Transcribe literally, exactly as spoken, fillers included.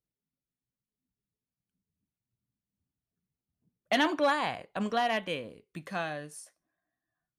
And I'm glad. I'm glad I did because